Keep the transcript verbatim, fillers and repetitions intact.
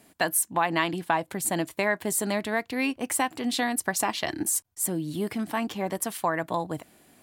That's why ninety-five percent of therapists in their directory accept insurance per sessions. So you can find care that's affordable with